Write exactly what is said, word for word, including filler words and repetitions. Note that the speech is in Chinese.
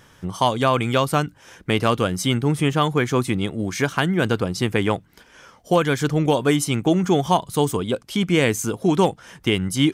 号一零一三，每条短信通讯商会收取您五十韩元的短信费用，或者是通过微信公众号搜索 T B S 互动，点击